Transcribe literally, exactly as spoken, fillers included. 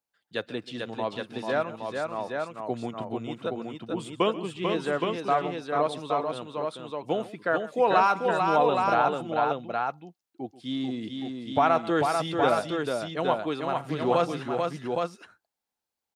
de atletismo nove fizeram, fizeram, fizeram, ficou muito bonita, muito bonita. Os bancos de reserva estavam próximos ao próximos ao próximos vão ficar colados no alambrado, no alambrado, o que para a torcida é uma coisa maravilhosa, maravilhosa.